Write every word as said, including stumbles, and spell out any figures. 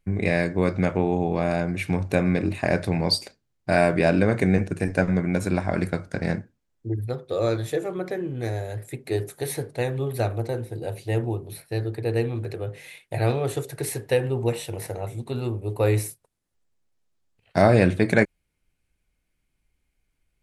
يا جوه دماغه هو مش مهتم لحياتهم اصلا. فبيعلمك ان انت تهتم بالناس اللي حواليك اكتر يعني. بالظبط. اه انا شايف عامة آه، في ك- في قصة تايم لوبز عامة في الأفلام والمسلسلات وكده دايما بتبقى، يعني عمري ما شفت قصة تايم لوب وحشة مثلا، على طول كله بيبقى كويس. اه، هي الفكرة